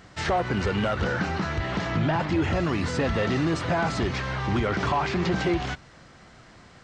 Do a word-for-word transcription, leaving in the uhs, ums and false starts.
sharpens another. Matthew Henry said that in this passage, we are cautioned to take